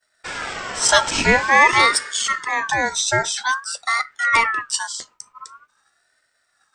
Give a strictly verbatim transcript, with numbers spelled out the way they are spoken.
Cette fureur reste cependant sans suite à unaboutie.